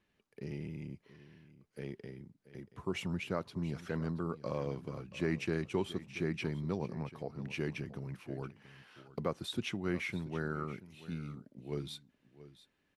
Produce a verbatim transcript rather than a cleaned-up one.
a a a, a person reached out to me, a family member of uh, J J, Joseph J J Millet, I'm going to call him J J going forward, about the situation where he was